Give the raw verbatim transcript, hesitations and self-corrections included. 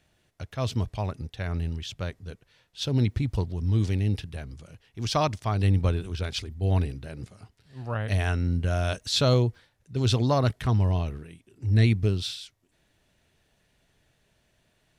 a cosmopolitan town in respect that so many people were moving into Denver. It was hard to find anybody that was actually born in Denver. Right. And uh, so there was a lot of camaraderie, neighbors.